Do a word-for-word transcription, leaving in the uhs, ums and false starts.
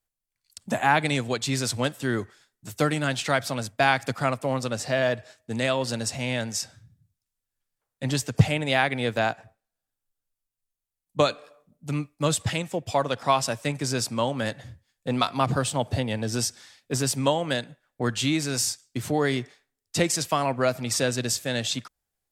The agony of what Jesus went through, the thirty-nine stripes on his back, the crown of thorns on his head, the nails in his hands, and just the pain and the agony of that. But the most painful part of the cross, I think, is this moment, in my, my personal opinion, is this, is this moment where Jesus, before he takes his final breath and he says, "It is finished," he